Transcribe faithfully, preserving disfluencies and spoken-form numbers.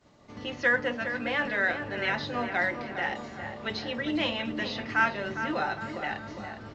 He served as a commander of the National Guard Cadets, which he renamed the Chicago Zouave Cadets.